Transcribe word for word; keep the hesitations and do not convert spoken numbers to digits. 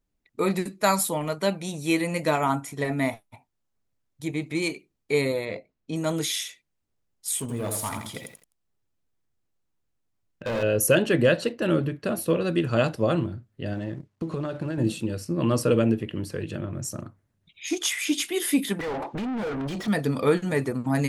Öldükten sonra da bir yerini garantileme gibi bir e, inanış sunuyor sanki. Ee, sence gerçekten öldükten sonra da bir hayat var mı? Yani bu konu hakkında ne düşünüyorsun? Ondan sonra ben de fikrimi söyleyeceğim hemen sana. Hiç hiçbir fikrim yok. Bilmiyorum, gitmedim, ölmedim. Hani